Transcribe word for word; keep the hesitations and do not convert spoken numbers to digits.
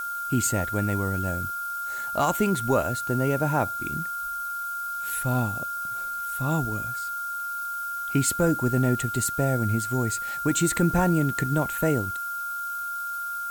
he said when they were alone. "Are things worse than they ever have been?" "Far, far worse." He spoke with a note of despair in his voice, which his companion could not fail